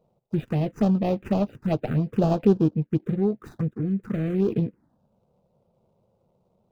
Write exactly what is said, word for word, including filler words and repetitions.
Die Staatsanwaltschaft hat Anklage wegen Betrugs und Untreue in